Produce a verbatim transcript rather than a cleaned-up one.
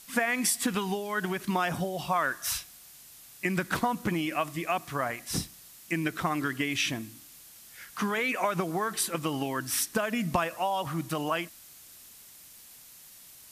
thanks to the Lord with my whole heart, in the company of the upright, in the congregation. Great are the works of the Lord, studied by all who delight